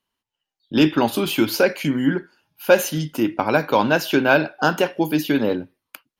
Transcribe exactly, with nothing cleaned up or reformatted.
Les plans sociaux s'accumulent, facilités par l'accord national interprofessionnel.